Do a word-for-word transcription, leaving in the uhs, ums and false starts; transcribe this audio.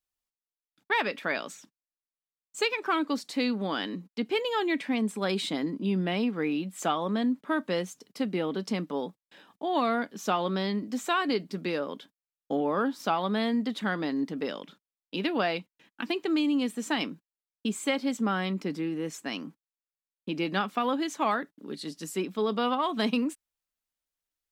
Rabbit trails. Second Chronicles two one. Depending on your translation, you may read Solomon purposed to build a temple, or Solomon decided to build, or Solomon determined to build. Either way, I think the meaning is the same. He set his mind to do this thing. He did not follow his heart, which is deceitful above all things.